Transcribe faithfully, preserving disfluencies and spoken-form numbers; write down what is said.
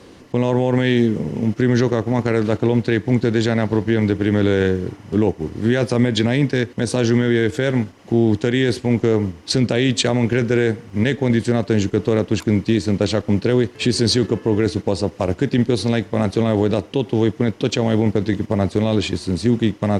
Până la urmă, urmei, un prim joc acum, care dacă luăm trei puncte, deja ne apropiem de primele locuri. Viața merge înainte, mesajul meu e ferm, cu tărie spun că sunt aici, am încredere necondiționată în jucători atunci când ei sunt așa cum trebuie și sunt sigur că progresul poate să apară. Cât timp eu sunt la echipa națională, voi da totul, voi pune tot ce am mai bun pentru echipa națională și sunt sigur că echipa